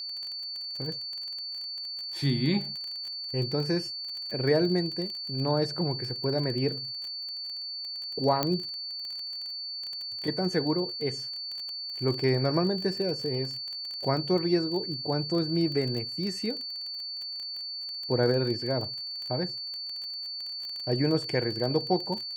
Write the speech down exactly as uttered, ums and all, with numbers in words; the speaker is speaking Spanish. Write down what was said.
¿sabes? Sí. Entonces, realmente no es como que se pueda medir cuán, qué tan seguro es. Lo que normalmente se hace es cuánto riesgo y cuánto es mi beneficio por haber arriesgado, ¿sabes? Hay unos que arriesgando poco